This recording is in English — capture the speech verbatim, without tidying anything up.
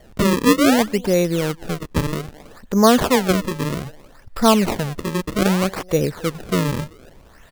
From the evening of the day the old pig died, the marshal went to him, promising to return next day for the funeral.